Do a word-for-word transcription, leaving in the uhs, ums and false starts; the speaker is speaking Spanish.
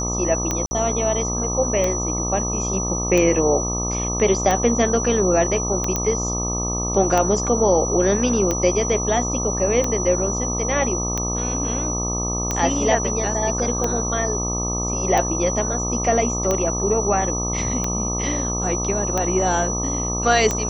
si la piñata va a llevar eso me convence, yo participo, pero, pero estaba pensando que en lugar de confites pongamos como unas mini botellas de plástico que venden de ron centenario. Ujú. Así Sí, la las de piñata va a plástico, ser como ajá. mal. Si la piñata mastica la historia, puro guaro. Ay, qué barbaridad. Mae, sí,